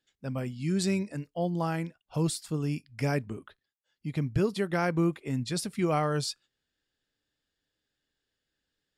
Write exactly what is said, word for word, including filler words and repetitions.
than by using an online Hostfully guidebook. You can build your guidebook in just a few hours